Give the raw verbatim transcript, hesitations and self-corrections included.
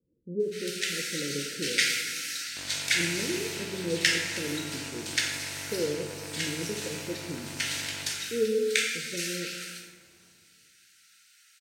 with this calculator tool. And one of the most exciting features for My Dyslexic Parents is that